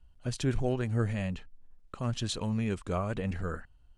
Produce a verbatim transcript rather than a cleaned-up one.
I stood holding her hand, conscious only of God and her.